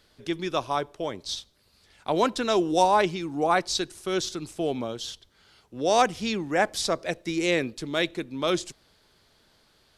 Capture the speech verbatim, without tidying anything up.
Give me the high points. I want to know why he writes it first and foremost, what he wraps up at the end to make it most